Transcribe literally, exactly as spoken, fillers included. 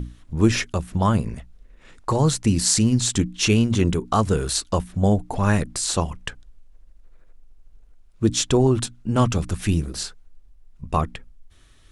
wish of mine, cause these scenes to change into others of more quiet sort, which told not of the fields, but